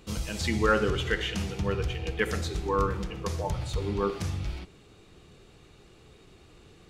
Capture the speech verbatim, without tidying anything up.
and see where the restrictions and where the differences were in, in performance. So we were